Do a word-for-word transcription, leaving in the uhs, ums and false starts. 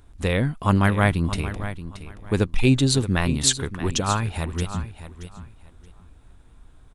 There, on my writing table, were the pages of manuscript which I had written.